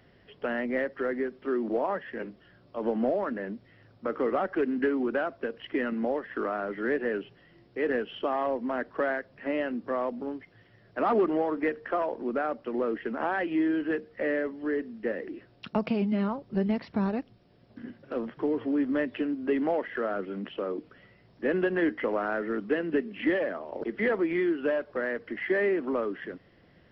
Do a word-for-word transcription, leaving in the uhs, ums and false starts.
thing after I get through washing of a morning, because I couldn't do without that skin moisturizer. It has, it has solved my cracked hand problems, and I wouldn't want to get caught without the lotion. I use it every day. Okay, now the next product. Of course, we've mentioned the moisturizing soap, then the neutralizer, then the gel. If you ever use that for aftershave lotion,